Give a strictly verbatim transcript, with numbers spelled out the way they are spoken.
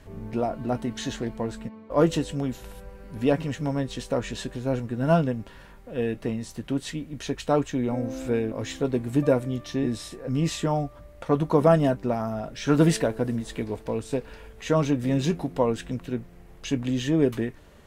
dla, dla tej przyszłej Polski. Ojciec mój w, w jakimś momencie stał się sekretarzem generalnym tej instytucji i przekształcił ją w ośrodek wydawniczy z misją produkowania dla środowiska akademickiego w Polsce książek w języku polskim, które przybliżyłyby